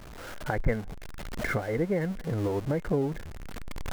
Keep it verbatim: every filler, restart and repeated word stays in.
I can try it again and load my code.